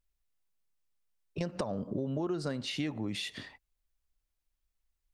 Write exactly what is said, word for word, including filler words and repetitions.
Então, o Muros Antigos